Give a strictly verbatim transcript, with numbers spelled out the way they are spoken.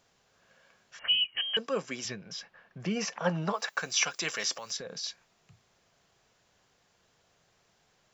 For simple reasons, these are not constructive responses.